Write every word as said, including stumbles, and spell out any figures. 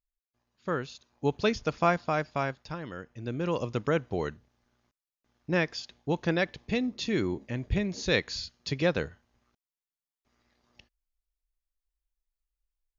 First, we'll place the five five five timer in the middle of the breadboard. Next, we'll connect pin two and pin six together.